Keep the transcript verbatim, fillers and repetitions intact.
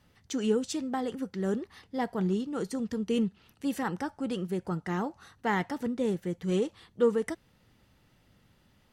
chủ yếu trên ba lĩnh vực lớn là quản lý nội dung thông tin, vi phạm các quy định về quảng cáo và các vấn đề về thuế đối với các